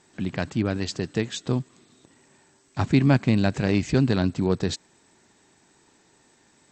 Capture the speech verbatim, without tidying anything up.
explicativa de este texto, afirma que en la tradición del Antiguo Testamento